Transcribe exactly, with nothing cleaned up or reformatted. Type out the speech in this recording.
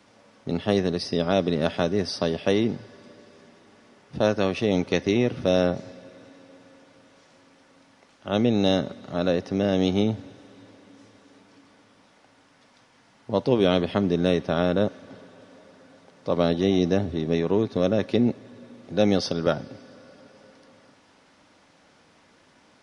من حيث الاستيعاب لأحاديث الصحيحين فاته شيء كثير، فعملنا على إتمامه وطبع بحمد الله تعالى طبعة جيدة في بيروت، ولكن لم يصل بعد.